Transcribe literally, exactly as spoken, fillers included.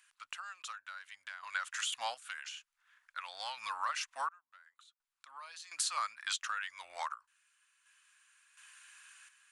The terns are diving down after small fish, and along the rush-bordered banks, the rising sun is treading the water.